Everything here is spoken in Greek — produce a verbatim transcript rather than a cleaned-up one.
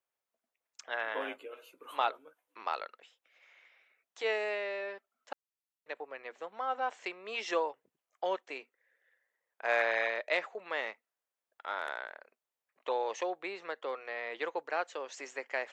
Μπορεί ε, και όχι, προχωράμε. Μάλλον όχι. Και την επόμενη εβδομάδα θυμίζω ότι ε, έχουμε ε, το showbiz με τον ε, Γιώργο Μπράτσο στις δεκαεφτά